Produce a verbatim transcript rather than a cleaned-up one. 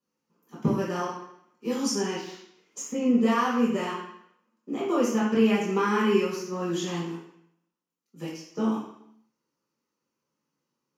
A povedal: Jozef, syn Dávida, neboj sa prijať Máriu, svoju ženu. Veď to